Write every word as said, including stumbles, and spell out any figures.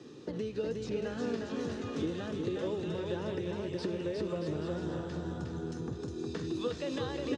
దిగొచ్చిన ఇలాంటి ఓ మగాడి చూడలేవమ్మా ఒకనాటి